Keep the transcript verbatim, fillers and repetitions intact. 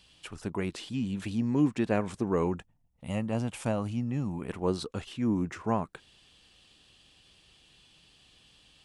With a great heave he moved it out of the road, and as it fell he knew it was a huge rock.